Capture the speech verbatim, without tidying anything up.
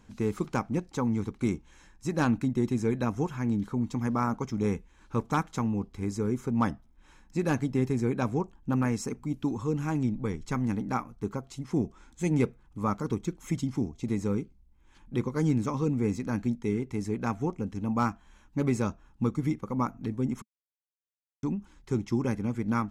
kinh tế phức tạp nhất trong nhiều thập kỷ. Diễn đàn Kinh tế Thế giới Davos hai không hai ba có chủ đề Hợp tác trong một thế giới phân mảnh. Diễn đàn Kinh tế Thế giới Davos năm nay sẽ quy tụ hơn hai nghìn bảy trăm nhà lãnh đạo từ các chính phủ, doanh nghiệp và các tổ chức phi chính phủ trên thế giới. Để có cái nhìn rõ hơn về Diễn đàn Kinh tế Thế giới Davos lần thứ năm mươi ba, ngay bây giờ mời quý vị và các bạn đến với những Dũng, thường trú Đài Tiếng nói Việt Nam